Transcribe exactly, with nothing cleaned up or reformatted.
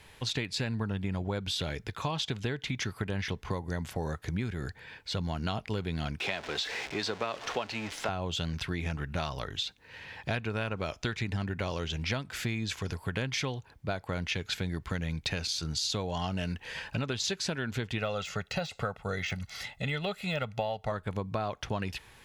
State San Bernardino website, the cost of their teacher credential program for a commuter, someone not living on campus, is about twenty thousand three hundred dollars. Add to that about thirteen hundred dollars in junk fees for the credential, background checks, fingerprinting, tests, and so on, and another six hundred fifty dollars for test preparation, and you're looking at a ballpark of about twenty-three